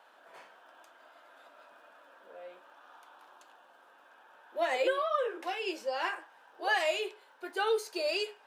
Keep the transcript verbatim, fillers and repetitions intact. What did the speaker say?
Wait. Wait. No! Wait, is that? Wait, Podolski.